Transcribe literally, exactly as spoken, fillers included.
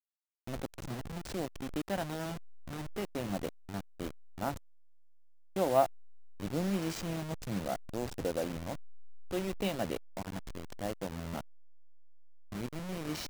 またその話を聞いていたらななんてテーマで話していきます。今日は自分に自信を持つにはどうすればいいのというテーマでお話をしたいと思います。自分に自信